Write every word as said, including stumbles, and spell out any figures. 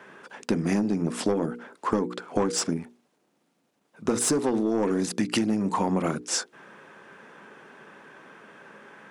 demanding the floor, croaked hoarsely. "The Civil War is beginning, comrades."